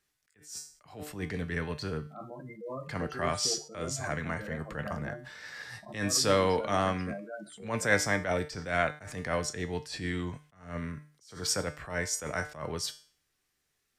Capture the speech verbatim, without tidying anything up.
It's hopefully going to be able to come across as having my fingerprint on it. And so um, once I assigned value to that, I think I was able to um, sort of set a price that I thought was